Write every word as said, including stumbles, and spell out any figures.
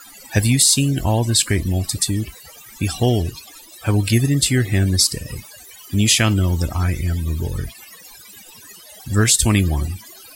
Have you seen all this great multitude? Behold, I will give it into your hand this day, and you shall know that I am the Lord. Verse twenty-one.